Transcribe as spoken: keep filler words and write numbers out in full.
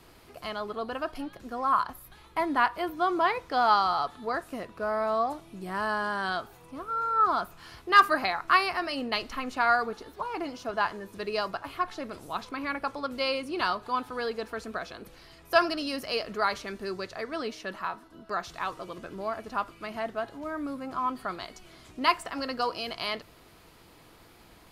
and a little bit of a pink gloss. And that is the makeup. Work it, girl. Yes. Yes. Now for hair. I am a nighttime shower, which is why I didn't show that in this video, but I actually haven't washed my hair in a couple of days, you know, going for really good first impressions. So I'm going to use a dry shampoo, which I really should have brushed out a little bit more at the top of my head, but we're moving on from it. Next, I'm going to go in and